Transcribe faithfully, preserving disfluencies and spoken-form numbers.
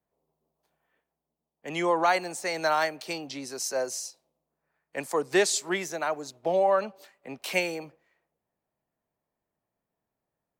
And you are right in saying that I am king, Jesus says. And for this reason I was born and came